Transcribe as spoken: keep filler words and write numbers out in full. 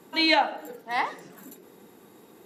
दिया है